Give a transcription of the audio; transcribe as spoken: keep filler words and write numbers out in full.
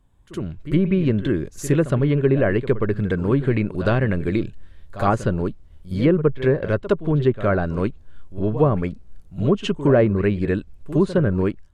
மற்றும் பிபி என்று சில சமயங்களில் அழைக்கப்படுகின்ற நோய்களின் உதாரணங்களில் காசநோய், இயல்பற்ற இரத்தப்பூஞ்சை காளான் நோய், ஒவ்வாமை, மூச்சுக்குழாய் நுரையீரல், பூசன நோய்